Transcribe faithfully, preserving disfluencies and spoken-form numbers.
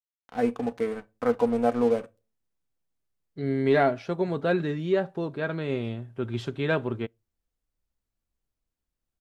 ahí como que recomendar lugar. Mm, Mirá, yo como tal de días puedo quedarme lo que yo quiera porque